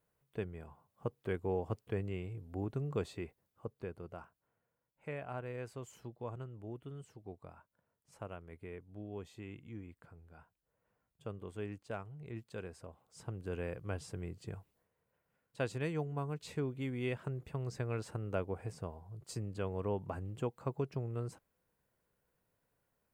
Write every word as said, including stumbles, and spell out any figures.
헛되며 헛되고 헛되니 모든 것이 헛되도다. 해 아래에서 수고하는 모든 수고가 사람에게 무엇이 유익한가? 전도서 일 장 일 절에서 삼 절의 말씀이지요. 자신의 욕망을 채우기 위해 한평생을 산다고 해서 진정으로 만족하고 죽는 사...